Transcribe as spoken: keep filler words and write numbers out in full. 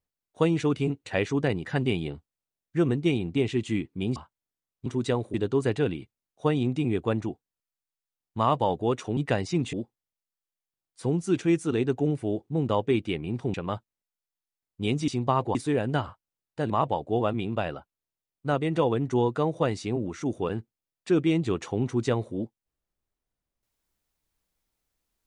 欢迎收听柴叔带你看电影，热门电影、电视剧、名出江湖的都在这里，欢迎订阅关注。马保国宠你感兴趣？从自吹自擂的功夫梦到被点名痛什么？年纪轻八卦虽然大，但马保国玩明白了。那边赵文卓刚唤醒武术魂，这边就重出江湖。